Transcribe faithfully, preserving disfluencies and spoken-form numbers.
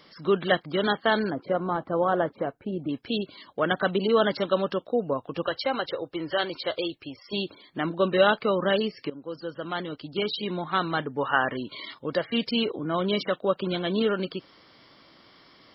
Goodluck Jonathan na chama tawala cha P D P wanakabiliwa na changamoto kubwa kutoka chama cha upinzani cha A P C na mgombea wake wa urais, kiongozi wa zamani wa kijeshi Muhammad Buhari. Utafiti unaonyesha kuwa kinyang'anyiro ni